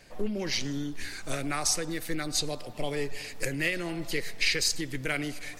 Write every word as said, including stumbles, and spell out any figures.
Umožní následně financovat opravy nejenom těch šesti vybraných